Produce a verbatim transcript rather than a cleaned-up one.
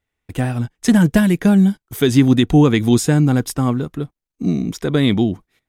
Carl, tu sais, dans le temps à l'école, là, vous faisiez vos dépôts avec vos scènes dans la petite enveloppe. Là. Hum, c'était bien beau.